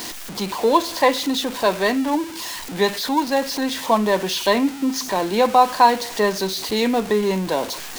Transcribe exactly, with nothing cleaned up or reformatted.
Die großtechnische Verwendung wird zusätzlich von der beschränkten Skalierbarkeit der Systeme behindert.